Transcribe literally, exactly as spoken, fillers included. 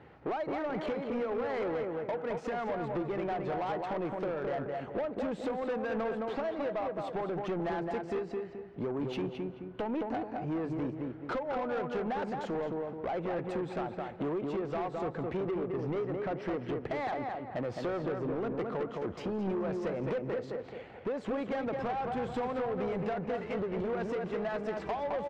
Right here on K P O A, with opening ceremonies beginning on July twenty-third. And one two Sonnen that knows plenty about the sport of gymnastics is Yoichi Tomita. He is the co-owner of Gymnastics World right here in Tucson. Yoichi has also competed with his native country of Japan and has served as an Olympic coach for Team U S A. And get this, this weekend the proud Tucsoner will be inducted into the U S A Gymnastics Hall of